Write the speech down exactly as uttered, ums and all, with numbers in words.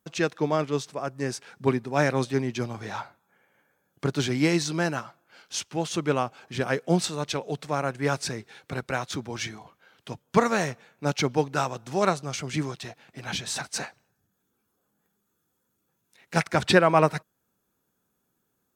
začiatku manželstva a dnes boli dvaja rozdielní Johnovia. Pretože jej zmena spôsobila, že aj on sa začal otvárať viacej pre prácu Božiu. To prvé, na čo Boh dáva dôraz v našom živote, je naše srdce. Katka včera mala tak